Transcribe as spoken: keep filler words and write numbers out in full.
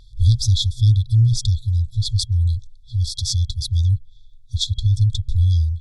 Perhaps I should find it in my stocking on Christmas morning, he used to say to his mother, as she told him to pray on.